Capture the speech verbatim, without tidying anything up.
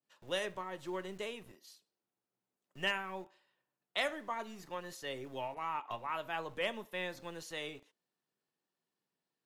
led by Jordan Davis. Now, everybody's going to say, well, a lot, a lot of Alabama fans are going to say,